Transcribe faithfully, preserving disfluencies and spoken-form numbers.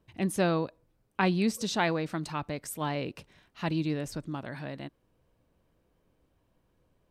And so I used to shy away from topics like, how do you do this with motherhood? And